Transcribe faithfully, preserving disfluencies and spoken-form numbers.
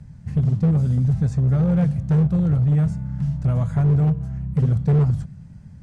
ejecutivos de la industria aseguradora que están todos los días trabajando en los temas